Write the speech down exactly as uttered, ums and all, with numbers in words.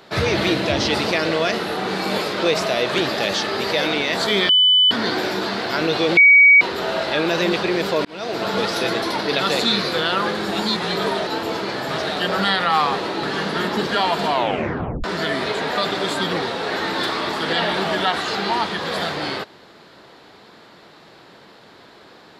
Qui vintage di che anno è? Questa è vintage, di che anni è? Sì. Anno duemila. È una delle prime Formula uno queste, della ah, tecnica. Sì, era un ibrido, che non era, non copiava Paolo. Soltanto questi due. Questi abbiamo avuto il Schumacher e questa qui.